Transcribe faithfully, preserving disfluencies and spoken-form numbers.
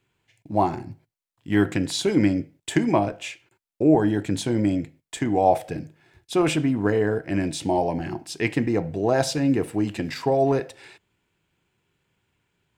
wine. You're consuming too much or you're consuming too often. So it should be rare and in small amounts. It can be a blessing if we control it.